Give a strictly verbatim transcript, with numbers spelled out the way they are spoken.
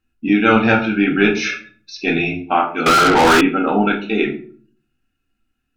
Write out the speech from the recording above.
You don't have to be rich, skinny, popular, or even own a cape.